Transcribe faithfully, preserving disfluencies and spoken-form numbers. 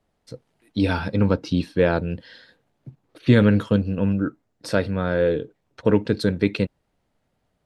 ja, innovativ werden, Firmen gründen, um, sag ich mal, Produkte zu entwickeln,